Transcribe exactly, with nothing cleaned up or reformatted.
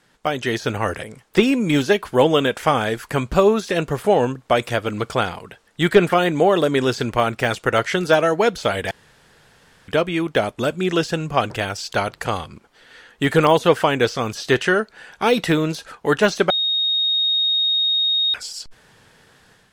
by Jason Harding. Theme music, Rollin' at Five, composed and performed by Kevin MacLeod. You can find more Let Me Listen podcast productions at our website at w w w dot let me listen podcasts dot com. You can also find us on Stitcher, iTunes, or just about